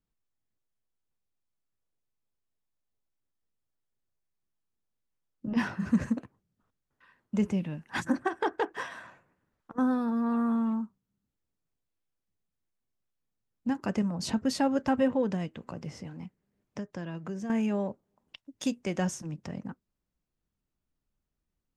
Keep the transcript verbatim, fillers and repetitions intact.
出てる。ああ、なんかでも、しゃぶしゃぶ食べ放題とかですよね。だったら具材を切って出すみたいな。